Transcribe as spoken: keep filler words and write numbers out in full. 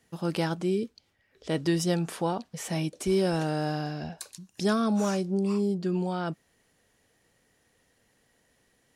Regarder la deuxième fois, ça a été euh, bien un mois et demi, deux mois